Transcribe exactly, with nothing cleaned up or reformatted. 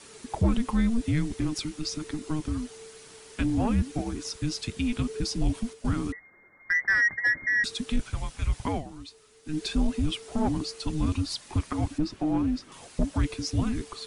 "Quite agree with you," answered the second brother. "And my advice is to eat up his loaf of bread, is to give him a bit of ours, until he has promised to let us put out his eyes or break his legs."